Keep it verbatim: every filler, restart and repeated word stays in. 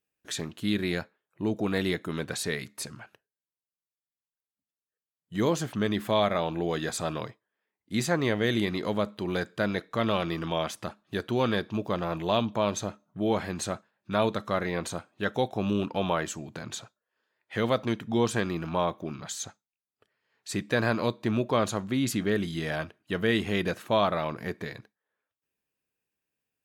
kirja, luku neljäkymmentäseitsemän. Joosef meni Faaraon luo ja sanoi, isäni ja veljeni ovat tulleet tänne Kanaanin maasta ja tuoneet mukanaan lampaansa, vuohensa, nautakarjansa ja koko muun omaisuutensa. He ovat nyt Gosenin maakunnassa. Sitten hän otti mukaansa viisi veljeään ja vei heidät Faaraon eteen.